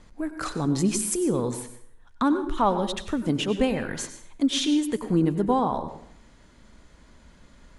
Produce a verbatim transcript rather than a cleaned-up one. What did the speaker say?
We're clumsy seals, unpolished provincial bears, and she's the queen of the ball.